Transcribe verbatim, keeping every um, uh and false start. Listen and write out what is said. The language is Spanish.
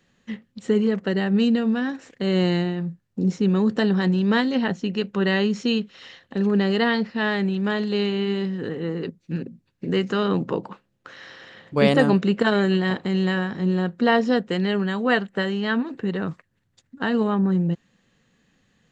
Sería para mí nomás. Eh, y sí, me gustan los animales, así que por ahí sí, alguna granja, animales, eh, mm, de todo un poco. Está Bueno, complicado en la, en la, en la playa tener una huerta, digamos, pero algo vamos a inventar.